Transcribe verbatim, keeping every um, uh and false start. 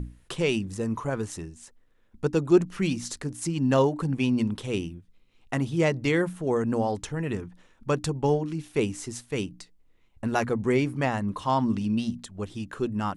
caves and crevices. But the good priest could see no convenient cave, and he had therefore no alternative but to boldly face his fate, and like a brave man calmly meet what he could not